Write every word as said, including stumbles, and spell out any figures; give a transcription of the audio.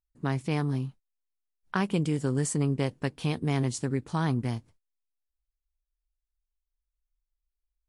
My family. I can do the listening bit but can't manage the replying bit.